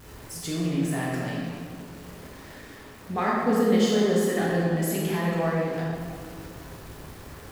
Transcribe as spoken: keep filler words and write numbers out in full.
it's doing exactly. Mark was initially listed under the missing category of